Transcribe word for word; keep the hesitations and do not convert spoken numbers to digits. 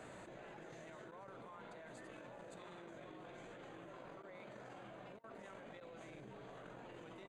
in our broader context to, to create more accountability within